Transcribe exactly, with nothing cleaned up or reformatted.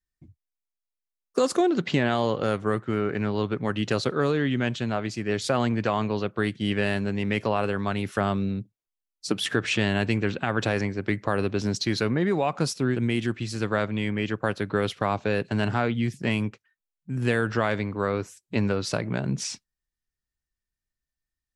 So let's go into the P and L of Roku in a little bit more detail. So earlier you mentioned, obviously, they're selling the dongles at break even, then they make a lot of their money from subscription. I think there's advertising is a big part of the business too. So maybe walk us through the major pieces of revenue, major parts of gross profit, and then how you think they're driving growth in those segments.